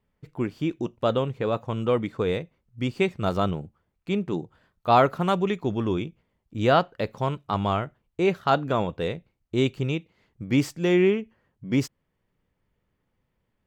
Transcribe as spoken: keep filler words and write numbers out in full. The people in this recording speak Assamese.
কৃষি উৎপাদন সেৱা খণ্ডৰ বিষয়ে বিশেষ নাজানো কিন্তু কাৰখানা বুলি ক'বলৈ ইয়াত এখন আমাৰ এই সাতগাঁৱতে এইখিনিত বিছলেৰিৰ বিছ